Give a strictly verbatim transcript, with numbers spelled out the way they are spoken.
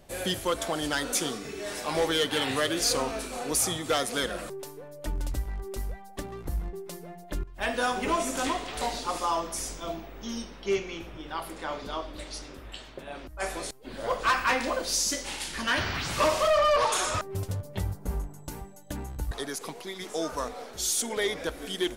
FIFA twenty nineteen. I'm over here getting ready, so we'll see you guys later. And um, you know, you cannot talk about um, e-gaming in Africa without mentioning um, well, I, I want to sit. Can I? Oh! It is completely over. Sule defeated